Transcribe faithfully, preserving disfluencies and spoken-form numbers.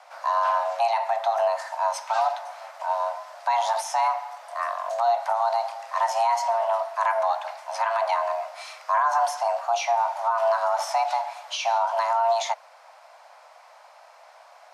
біля культурних споруд, перш за все, будуть проводити роз'яснювальну роботу з громадянами. Разом з тим, хочу вам наголосити, що найголовніше